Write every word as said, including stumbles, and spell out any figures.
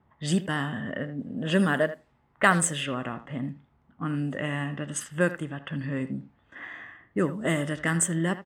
super äh, immer das ganze Jahr da hin. Und äh, das ist wirklich was von Högen. Jo, äh, das ganze Löb